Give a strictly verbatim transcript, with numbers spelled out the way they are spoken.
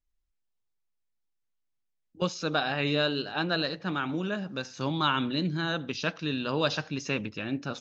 بص بقى، هي ال- انا لقيتها معموله، بس هم عاملينها بشكل اللي هو شكل ثابت. يعني انت